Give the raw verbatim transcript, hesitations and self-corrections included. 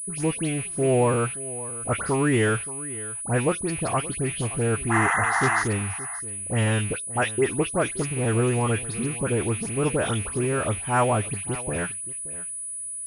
looking for a career, I looked into occupational therapy assisting, and I, it looked like something I really wanted to do, but it was a little bit unclear of how I could get there.